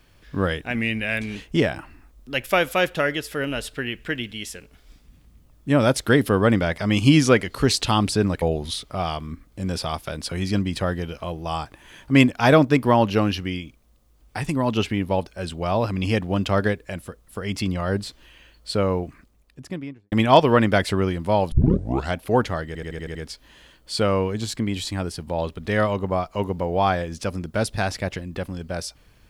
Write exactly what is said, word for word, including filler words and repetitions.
Right. I mean, and yeah, like five five targets for him. That's pretty pretty decent. You know, that's great for a running back. I mean, he's like a Chris Thompson, like holes um, in this offense, so he's going to be targeted a lot. I mean, I don't think Ronald Jones should be. I think Ronald Jones should be involved as well. I mean, he had one target and for for eighteen yards, so it's going to be interesting. I mean, all the running backs are really involved. Had four targets, so it's just going to be interesting how this evolves. But Dare Ogunbowale is definitely the best pass catcher and definitely the best